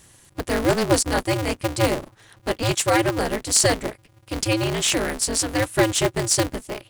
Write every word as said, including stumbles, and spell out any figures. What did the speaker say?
But there really was nothing they could do, but each write a letter to Cedric, containing assurances of their friendship and sympathy.